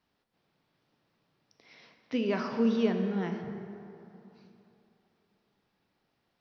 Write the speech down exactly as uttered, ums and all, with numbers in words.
ты охуенно